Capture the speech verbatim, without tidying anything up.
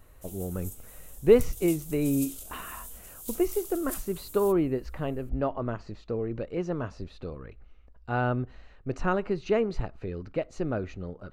warming. This is the well this is the massive story that's kind of not a massive story but is a massive story. um, Metallica's James Hetfield gets emotional at